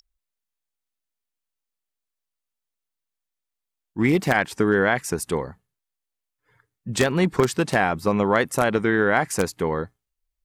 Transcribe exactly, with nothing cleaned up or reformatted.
Reattach the rear access door. Gently push the tabs on the right side of the rear access door